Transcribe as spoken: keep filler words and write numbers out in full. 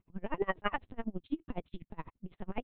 rana za a samu jifa-jifa bisa